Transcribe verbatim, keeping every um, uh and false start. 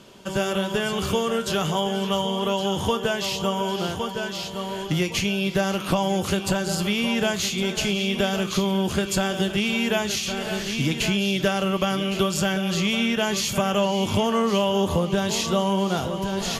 در دل خور جهان آرا خودش داند، یکی در کاخ تزویرش، یکی در کوخ تقدیرش، یکی در بند و زنجیرش، فراخور را خودش داند.